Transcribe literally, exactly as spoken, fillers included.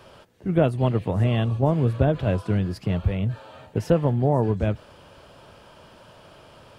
Through God's wonderful hand, one was baptized during this campaign, but several more were baptized.